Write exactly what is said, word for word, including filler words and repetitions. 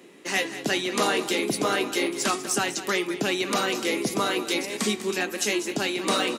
Head playing mind games, mind games. Up inside your brain we playing mind games, mind games. People never change, they playing mind